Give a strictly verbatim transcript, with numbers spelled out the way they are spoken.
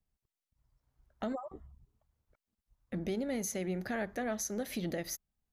Ama benim en sevdiğim karakter aslında Firdevs.